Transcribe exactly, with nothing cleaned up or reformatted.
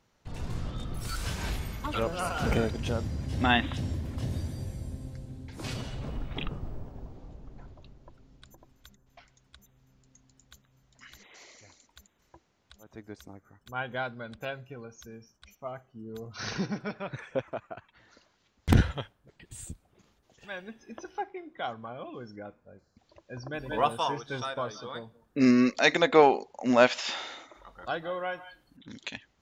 Drops. Okay, good job. Nice. I take the sniper. My god, man, ten kill assist. Fuck you. Man, it's it's a fucking karma. I always got like as many assists as possible. Mm, I'm gonna go on left. Okay. I go right. Okay.